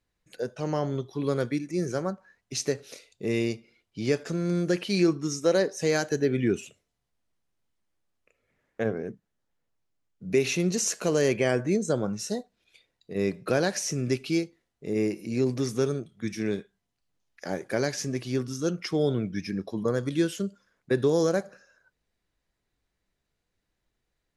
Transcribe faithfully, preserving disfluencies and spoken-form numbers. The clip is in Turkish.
e, tamamını kullanabildiğin zaman işte e, yakındaki yıldızlara seyahat edebiliyorsun. Evet. Beşinci skalaya geldiğin zaman ise e, galaksindeki e, yıldızların gücünü, yani galaksindeki yıldızların çoğunun gücünü kullanabiliyorsun ve doğal olarak